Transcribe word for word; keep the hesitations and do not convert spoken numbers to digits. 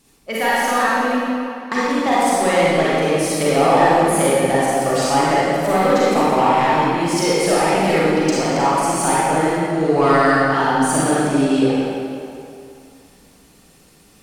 Is that still happening? I think that's when like things fail. I wouldn't say that that's the first line, but for other example, I haven't used it, so I think it would be like doxycycline or um, some of the